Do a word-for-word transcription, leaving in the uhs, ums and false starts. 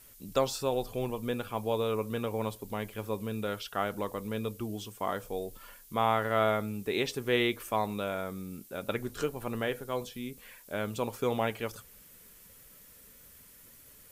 dan zal het gewoon wat minder gaan worden. Wat minder runners op Minecraft, wat minder Skyblock, wat minder dual survival. Maar um, de eerste week van um, uh, dat ik weer terug ben van de meivakantie, um, zal nog veel Minecraft